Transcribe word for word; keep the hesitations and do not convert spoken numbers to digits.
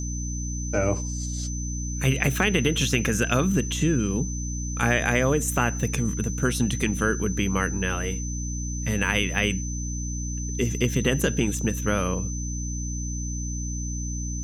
So I, I find it interesting because of the two, I, I always thought the the person to convert would be Martinelli, and I, I if if it ends up being Smith Rowe,